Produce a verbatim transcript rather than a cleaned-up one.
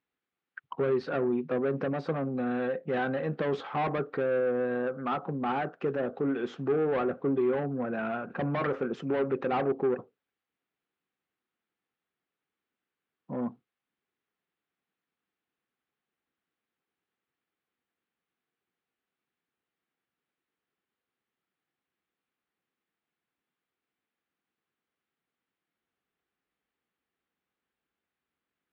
كويس أوي. طب أنت مثلا آه، يعني أنت وأصحابك آه، معاكم ميعاد كده كل أسبوع ولا كل يوم ولا كم مرة في الأسبوع بتلعبوا كورة؟ اه.